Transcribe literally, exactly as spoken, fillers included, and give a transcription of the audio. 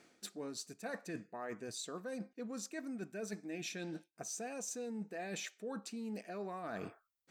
was detected by this survey, it was given the designation Assassin fourteen L I.